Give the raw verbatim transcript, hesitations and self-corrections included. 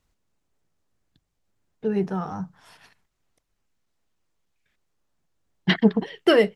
对的，对，